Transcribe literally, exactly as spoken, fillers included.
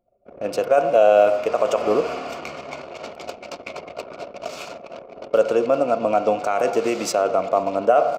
Handset kan uh, kita kocok dulu. Pada teman dengan mengandung karet, jadi bisa gampang mengendap.